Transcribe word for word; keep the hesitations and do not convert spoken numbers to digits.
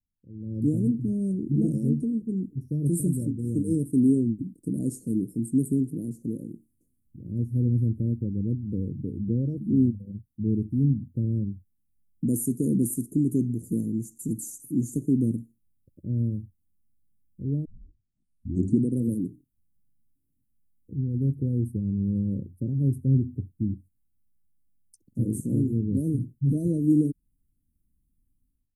يعني انت لا يعني انت ممكن تصرف في الايه في اليوم تبقى عايش حلو، خمسمية في اليوم تبقى عايش حلو قوي، عايش حلو مثلا ثلاث وجبات بإيجارك بروتين تمام، بس ت... بس تكون بتطبخ يعني مش مش, مش تاكل بره. اه لا اكل بره غالي. الموضوع كويس يعني بصراحة يستاهل التفكير. يلا يلا بينا.